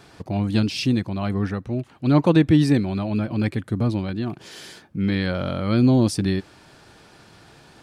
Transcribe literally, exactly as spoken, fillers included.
Quand on vient de Chine et qu'on arrive au Japon, on est encore dépaysé, mais on a, on a, on a quelques bases, on va dire. Mais euh, ouais, non, c'est des...